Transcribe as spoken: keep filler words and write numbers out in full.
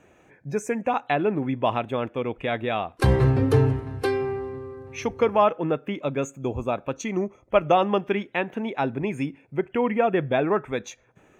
ਜਸਿੰਟਾ Allen ਨੂੰ ਵੀ ਬਾਹਰ ਜਾਣ ਤੋਂ ਰੋਕਿਆ ਗਿਆ। ਸ਼ੁੱਕਰਵਾਰ ਉਨੱਤੀ ਅਗਸਤ ਦੋ ਹਜ਼ਾਰ ਪੱਚੀ ਨੂੰ ਪ੍ਰਧਾਨ ਮੰਤਰੀ ਐਂਥਨੀ ਐਲਬਨੀਜ਼ੀ ਵਿਕਟੋਰੀਆ ਦੇ ਬੈਲਰਟ ਵਿੱਚ